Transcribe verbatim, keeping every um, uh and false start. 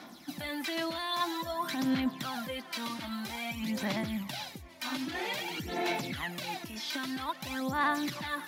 Mpenzi wangu hanipa vitu amazing, amazing. Anikisha nokewa